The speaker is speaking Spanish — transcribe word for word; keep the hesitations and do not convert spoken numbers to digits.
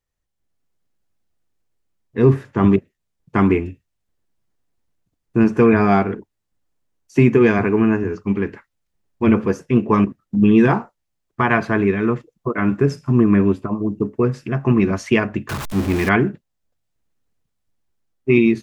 Uf, también, también. Entonces te voy a dar, sí, te voy a dar recomendaciones completas. Bueno, pues en cuanto a comida, para salir a los restaurantes, a mí me gusta mucho pues la comida asiática en general. Sí,